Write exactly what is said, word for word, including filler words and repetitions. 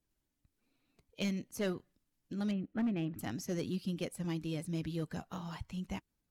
And so let me let me name some so that you can get some ideas. Maybe you'll go, oh, I think that